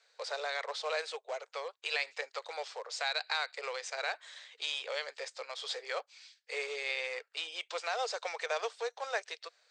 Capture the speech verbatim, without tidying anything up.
O sea, la agarró sola en su cuarto y la intentó como forzar a que lo besara y obviamente esto no sucedió. Eh, y, y pues nada, o sea, como que Dado fue con la actitud